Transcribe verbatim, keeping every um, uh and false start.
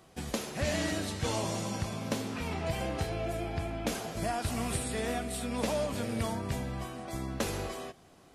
has gone. There's no sense in holding on.